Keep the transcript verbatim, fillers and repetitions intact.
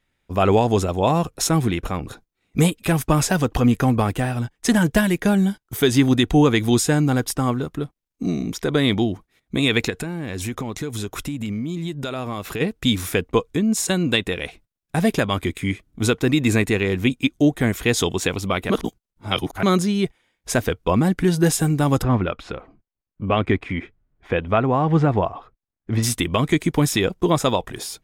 Valoir vos avoirs sans vous les prendre. Mais quand vous pensez à votre premier compte bancaire, tu sais, dans le temps à l'école, là, vous faisiez vos dépôts avec vos scènes dans la petite enveloppe. Là. Hum, c'était bien beau. Mais avec le temps, à ce compte-là vous a coûté des milliers de dollars en frais, puis vous ne faites pas une scène d'intérêt. Avec la Banque Q, vous obtenez des intérêts élevés et aucun frais sur vos services bancaires. Comment dire, ça fait pas mal plus de scènes dans votre enveloppe, ça. Banque Q, faites valoir vos avoirs. Visitez banque q point c a pour en savoir plus.